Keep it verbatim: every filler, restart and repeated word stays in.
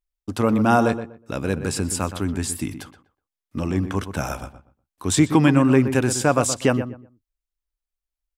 L'altro animale l'avrebbe senz'altro investito. Non le importava, così come non le interessava schiantare.